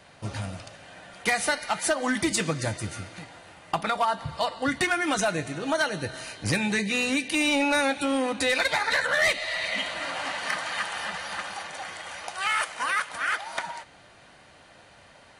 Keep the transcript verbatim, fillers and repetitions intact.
उठाना। कैसेट अक्सर उल्टी चिपक जाती थी अपने को, और उल्टी में भी मजा देती थी, तो मजा लेते। जिंदगी की न टूटे,